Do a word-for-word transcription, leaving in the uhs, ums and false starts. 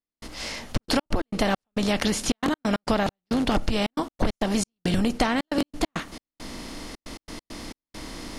Purtroppo l'intera famiglia cristiana non ha ancora raggiunto appieno questa visibile unità nella verità.